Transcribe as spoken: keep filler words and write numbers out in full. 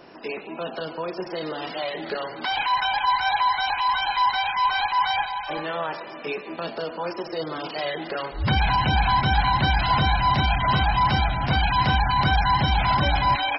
But the voices in my head don't. You know I speak, but the voices in my head don't.